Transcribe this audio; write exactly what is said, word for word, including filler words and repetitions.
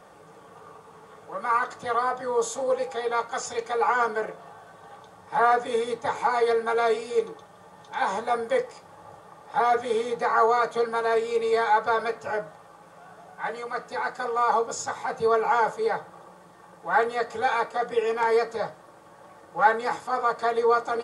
ومع اقتراب وصولك إلى قصرك العامر هذه تحايا الملايين، أهلا بك. هذه دعوات الملايين يا أبا متعب، أن يمتعك الله بالصحة والعافية، وأن يكلأك بعنايته، وأن يحفظك لوطنك.